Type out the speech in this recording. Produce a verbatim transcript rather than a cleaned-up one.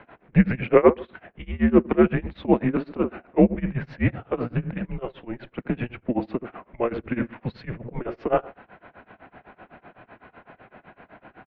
desejados e para a gente só resta obedecer às determinações para que a gente possa, o mais breve possível, começar